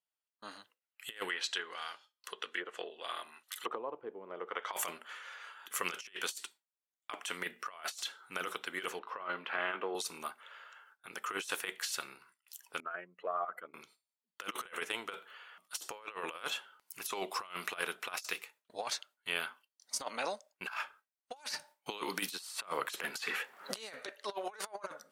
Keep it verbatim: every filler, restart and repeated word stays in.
Mm-hmm. Yeah, we used to uh, put the beautiful... Um, look, a lot of people, when they look at a coffin, from the cheapest up to mid-priced, and they look at the beautiful chromed handles and the and the crucifix and the name plaque, and they look at everything, but a spoiler alert, it's all chrome-plated plastic. What? Yeah. It's not metal? No. What? Well, it would be just so expensive. Yeah, but look, what if I want to